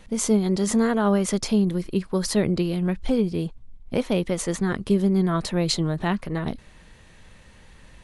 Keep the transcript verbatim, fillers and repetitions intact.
This end is not always attained with equal certainty and rapidity if Apis is not given in alteration with aconite.